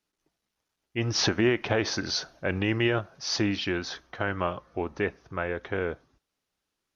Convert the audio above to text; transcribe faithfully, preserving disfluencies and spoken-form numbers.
In severe cases, anemia, seizures, coma, or death may occur.